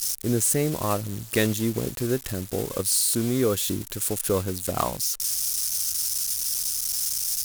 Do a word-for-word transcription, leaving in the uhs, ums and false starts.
In the same autumn, Genji went to the temple of Sumiyoshi to fulfill his vows.